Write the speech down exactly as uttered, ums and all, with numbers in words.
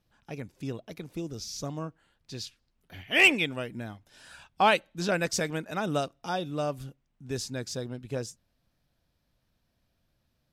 I can feel it. I can feel the summer just hanging right now. All right, this is our next segment, and I love I love this next segment because